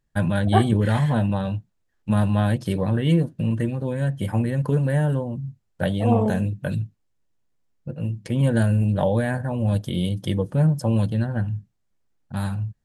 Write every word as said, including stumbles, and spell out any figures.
mà, mà ví dụ đó mà mà mà mà cái chị quản lý team của tôi á, chị không đi đám cưới con bé đó luôn. Tại vì Ồ. tại, tại kiểu như là lộ ra xong rồi chị chị bực á, xong rồi chị nói là à,